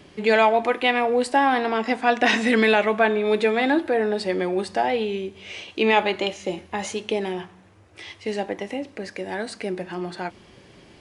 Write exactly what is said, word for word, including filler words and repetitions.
Yo lo hago porque me gusta, no me hace falta hacerme la ropa ni mucho menos, pero no sé, me gusta y, y me apetece. Así que nada, si os apetece, pues quedaros que empezamos a...